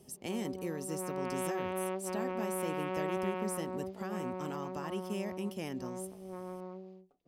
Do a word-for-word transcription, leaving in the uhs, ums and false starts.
and irresistible desserts. Start by saving thirty-three percent with Prime on all body care and candles.